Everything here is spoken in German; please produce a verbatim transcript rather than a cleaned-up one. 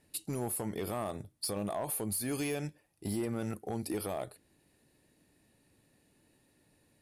Nicht nur vom Iran, sondern auch von Syrien, Jemen und Irak.